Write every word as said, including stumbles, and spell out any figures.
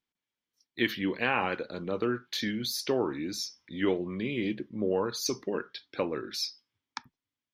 If you add another two stories, you'll need more support pillars.